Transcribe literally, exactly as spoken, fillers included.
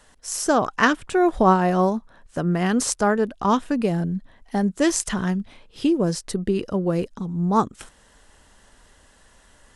So after a while, the man started off again, and this time he was to be away a month.